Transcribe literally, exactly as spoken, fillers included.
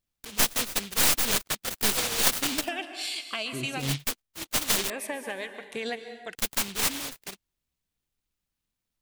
Ahí sí, sí va a estar curiosa a saber por qué, la, por qué cambiamos.